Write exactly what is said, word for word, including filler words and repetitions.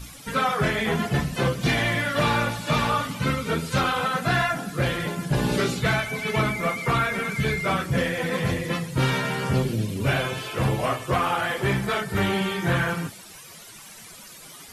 Our aim, so cheer us on through the sun and rain. Saskatchewan, the brightest is our day. Let's show our pride in the green and